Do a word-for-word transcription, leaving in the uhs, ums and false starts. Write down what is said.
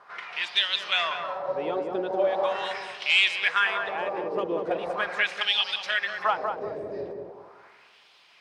is there as well. The youngster Natoya Goal is behind and in trouble. Khalid Spencer is coming off the turn in front.